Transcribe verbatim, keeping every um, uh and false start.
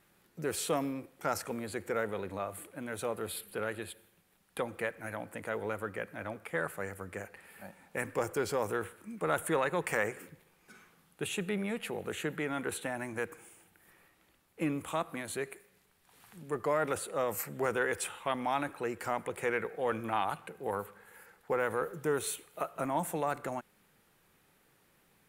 there's some classical music that I really love, and there's others that I just don't get, and I don't think I will ever get, and I don't care if I ever get. Right. And, but there's other, but I feel like, okay, this should be mutual. There should be an understanding that in pop music, regardless of whether it's harmonically complicated or not, or whatever, there's a, an awful lot going on.